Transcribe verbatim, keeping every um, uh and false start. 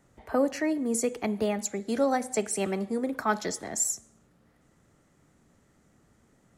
Poetry, music, and dance were utilized to examine human consciousness.